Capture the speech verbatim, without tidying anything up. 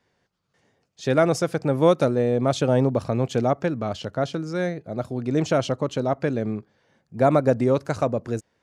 שאלה נוספת נבות על מה שראינו בחנות של אפל, בהשקה של זה. אנחנו רגילים שההשקות של אפל הן גם אגדיות ככה בפרזנטציה,